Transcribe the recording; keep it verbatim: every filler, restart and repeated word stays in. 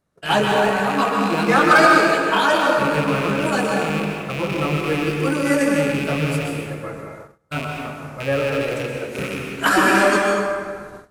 Malayalam